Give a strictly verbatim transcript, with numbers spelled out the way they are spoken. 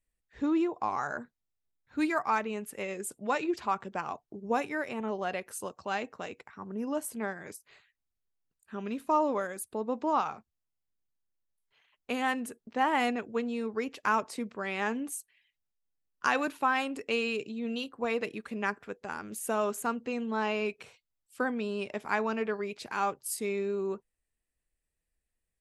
who you are, who your audience is, what you talk about, what your analytics look like, like how many listeners, how many followers, blah, blah, blah. And then when you reach out to brands, I would find a unique way that you connect with them. So something like, for me, if I wanted to reach out to